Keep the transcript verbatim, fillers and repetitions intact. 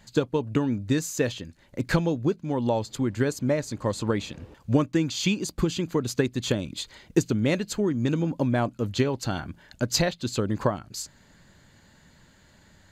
step up during this session and come up with more laws to address mass incarceration. One thing she is pushing for the state to change is the mandatory minimum amount of jail time attached to certain crimes.